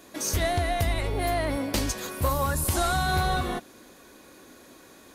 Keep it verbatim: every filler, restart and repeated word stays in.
Change for some.